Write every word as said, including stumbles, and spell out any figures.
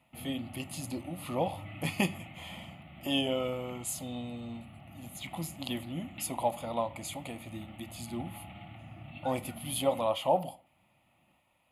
fait une bêtise de ouf, genre. Et euh, son. Du coup, il est venu, ce grand frère-là en question, qui avait fait des bêtises de ouf. On était plusieurs dans la chambre.